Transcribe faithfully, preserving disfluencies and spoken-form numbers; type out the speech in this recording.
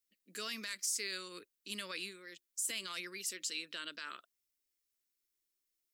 going back to, you know, what you were saying, all your research that you've done about